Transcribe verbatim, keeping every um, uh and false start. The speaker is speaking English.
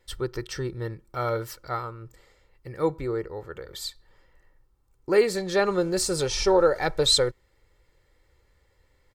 with the treatment of um, an opioid overdose. Ladies and gentlemen, this is a shorter episode.